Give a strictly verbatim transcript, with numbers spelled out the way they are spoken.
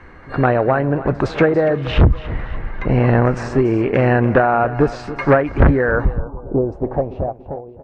my alignment with the straight edge. And let's see, and uh, this right here is the crankshaft pulley.